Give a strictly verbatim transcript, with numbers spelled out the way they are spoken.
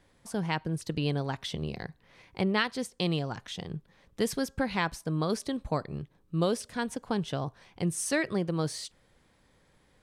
also happens to be an election year, and not just any election. This was perhaps the most important, most consequential, and certainly the most